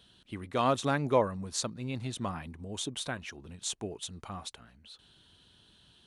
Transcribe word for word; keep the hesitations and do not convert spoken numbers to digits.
He regards Llangorren with something in his mind more substantial than its sports and pastimes.